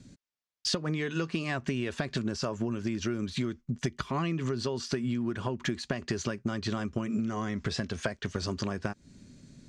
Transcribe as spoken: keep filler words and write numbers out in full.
So when you're looking at the effectiveness of one of these rooms, you're the kind of results that you would hope to expect is like ninety-nine point nine percent effective or something like that.